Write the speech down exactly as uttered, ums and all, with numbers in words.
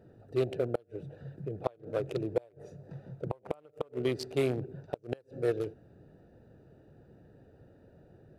The interim measures being piloted by Killybanks. The Buckrannon Flood Relief Scheme has an estimated